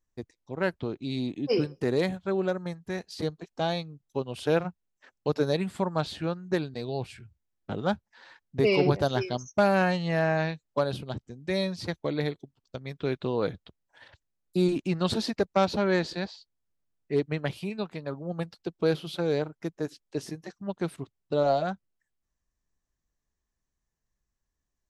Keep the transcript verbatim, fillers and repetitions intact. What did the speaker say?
que ti- correcto. Y, y tu Sí, interés regularmente siempre está en conocer o tener información del negocio, ¿verdad? De cómo sí, están las así es. campañas, cuáles son las tendencias, cuál es el comportamiento de todo esto. Y, y no sé si te pasa a veces, eh, me imagino que en algún momento te puede suceder que te, te sientes como que frustrada